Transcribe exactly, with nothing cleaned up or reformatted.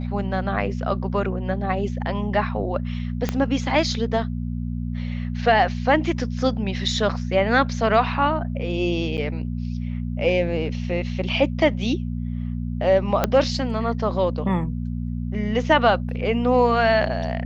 وإن أنا عايز أكبر وإن أنا عايز أنجح و... بس ما بيسعاش لده. ف... فأنتي تتصدمي في الشخص. يعني أنا بصراحة إيه... إيه... في... في الحتة دي إيه... ما أقدرش إن أنا أتغاضى، مم. لسبب إنه